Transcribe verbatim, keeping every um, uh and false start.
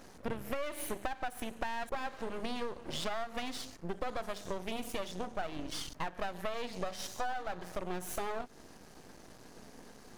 prevê-se capacitar quatro mil jovens de todas as províncias do país, através da Escola de Formação